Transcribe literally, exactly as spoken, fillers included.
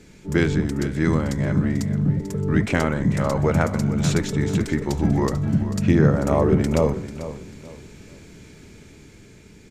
busy reviewing and re recounting uh, what happened in the sixties to people who were here and already know.